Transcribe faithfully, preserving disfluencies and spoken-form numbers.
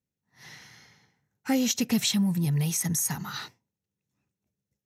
A ještě ke všemu v něm nejsem sama.